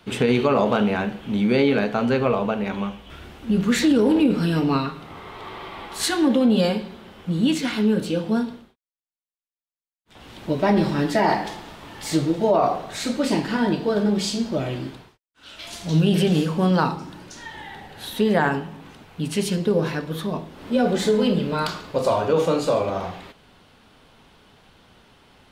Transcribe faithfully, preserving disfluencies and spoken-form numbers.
缺一个老板娘，你愿意来当这个老板娘吗？你不是有女朋友吗？这么多年，你一直还没有结婚。我帮你还债，只不过是不想看到你过得那么辛苦而已。我们已经离婚了，虽然你之前对我还不错，要不是为你妈，我早就分手了。